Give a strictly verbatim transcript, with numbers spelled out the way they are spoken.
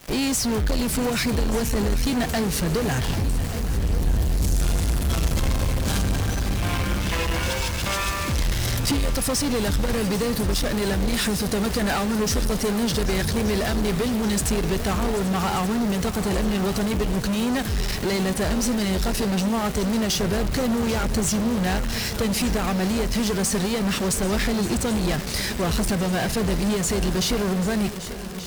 يكلف واحدا وثلاثين ألف دولار. في تفاصيل الأخبار البداية بشأن الأمن، حيث تمكن أعوان شرطة النجدة بإقليم الأمن بالمنستير بالتعاون مع أعوان منطقة الأمن الوطني بالمكنين ليلة أمس من إيقاف مجموعة من الشباب كانوا يعتزمون تنفيذ عملية هجرة سرية نحو السواحل الإيطالية. وحسب ما أفاد به سيد البشير الرمضاني